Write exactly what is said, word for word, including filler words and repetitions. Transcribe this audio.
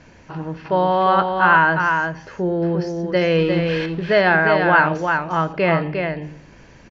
for us to stay there once again.